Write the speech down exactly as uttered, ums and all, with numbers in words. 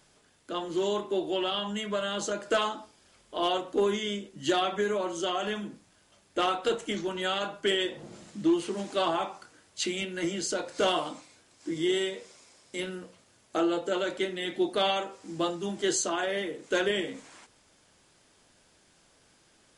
कमजोर को गुलाम नहीं बना सकता, और कोई जाबिर और जालिम ताकत की बुनियाद पे दूसरों का हक छीन नहीं सकता। तो ये इन अल्लाह ताला के नेकुकार बंदों के साए तले